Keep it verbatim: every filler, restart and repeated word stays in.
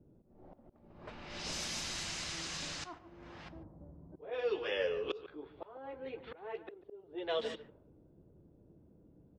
Well, well, look who finally dragged themselves in out of...